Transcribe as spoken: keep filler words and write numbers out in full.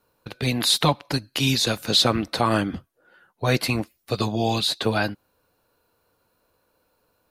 It had been stopped at Giza for some time, waiting for the wars to end.